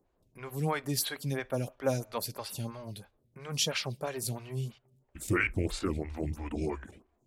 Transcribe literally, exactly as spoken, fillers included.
Nous voulons aider ceux qui n'avaient pas leur place dans cet ancien monde. Nous ne cherchons pas les ennuis. Il fallait penser avant de vendre vos drogues.